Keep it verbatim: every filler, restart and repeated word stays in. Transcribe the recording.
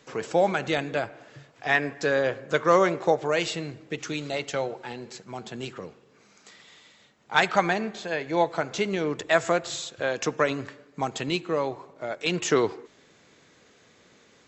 reform agenda and uh, the growing cooperation between NATO and Montenegro. I commend uh, your continued efforts uh, to bring Montenegro uh, into